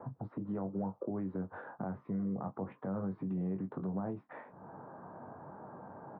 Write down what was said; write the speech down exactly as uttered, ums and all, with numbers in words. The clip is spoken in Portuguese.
conseguir alguma coisa, assim, apostando esse dinheiro e tudo mais.